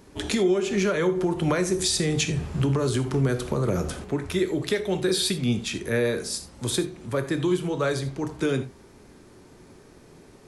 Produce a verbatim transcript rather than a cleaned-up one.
que hoje já é o porto mais eficiente do Brasil por metro quadrado. Porque o que acontece é o seguinte, é, você vai ter dois modais importantes.